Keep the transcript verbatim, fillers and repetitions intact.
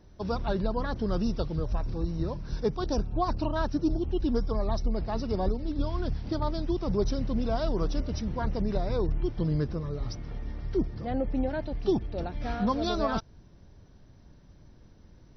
Hai lavorato una vita come ho fatto io e poi per quattro rate di mutuo ti mettono all'asta una casa che vale un milione, che va venduta a duecentomila euro, centocinquantamila euro, tutto mi mettono all'asta, tutto. Mi hanno pignorato tutto, tutto. La casa. Non mi hanno